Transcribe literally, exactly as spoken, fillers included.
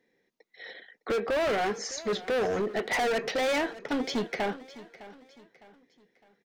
Gregoras was born at Heraclea Pontica.